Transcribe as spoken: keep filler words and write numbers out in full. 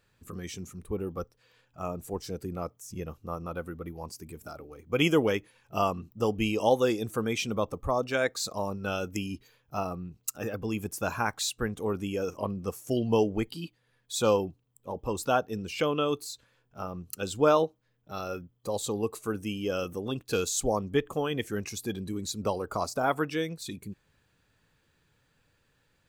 information from Twitter, but uh, unfortunately not, you know, not, not everybody wants to give that away. But either way, um, there'll be all the information about the projects on uh, the, um, I, I believe it's the Hack Sprint or the, uh, on the Fullmo wiki. So I'll post that in the show notes um, as well. Uh, also look for the, uh, the link to Swan Bitcoin if you're interested in doing some dollar cost averaging, so you can